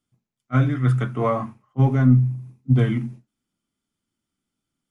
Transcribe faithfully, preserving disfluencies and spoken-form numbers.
Ali rescató a Hogan del